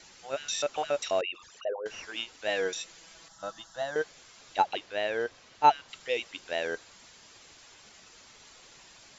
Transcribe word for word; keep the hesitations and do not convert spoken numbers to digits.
Once upon a time, there were three bears. Mummy Bear, Daddy Bear, and Baby Bear.